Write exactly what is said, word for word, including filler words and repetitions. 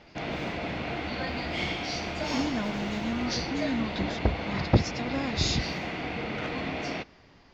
нина у меня не может ни минуты успокоить представляешь